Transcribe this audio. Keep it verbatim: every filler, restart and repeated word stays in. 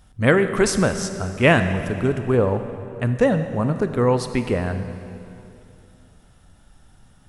Merry Christmas, again with a good will, and then one of the girls began,